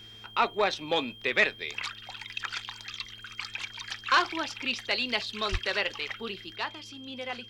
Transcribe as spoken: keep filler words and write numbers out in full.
Aguas Monteverde. Aguas cristalinas Monteverde, purificadas y mineralizadas.